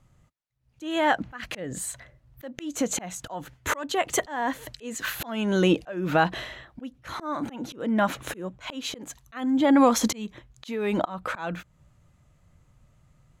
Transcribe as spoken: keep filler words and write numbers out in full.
Dear backers, the beta test of Project Earth is finally over. We can't thank you enough for your patience and generosity during our crowd